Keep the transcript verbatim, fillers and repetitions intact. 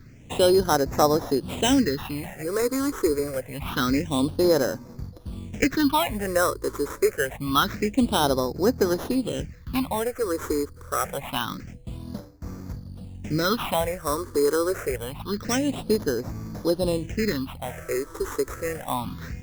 show you how to troubleshoot sound issues you may be receiving with your Sony home theater. It's important to note that the speakers must be compatible with the receiver in order to receive proper sound. Most Sony home theater receivers require speakers with an impedance of eight to sixteen ohms.